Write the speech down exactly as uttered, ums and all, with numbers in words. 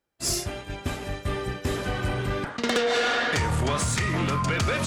Et voici le bébé